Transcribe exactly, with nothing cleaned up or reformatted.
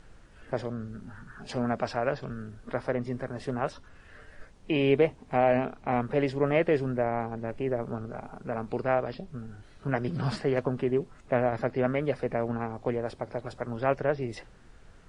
que són, són una passada, són referents internacionals. I bé, en Félix Brunet és un d'aquí, de, bueno, de, de l'Empordà, vaja, un, un amic nostre, ja com qui diu, que efectivament ja ha fet una colla d'espectacles per nosaltres i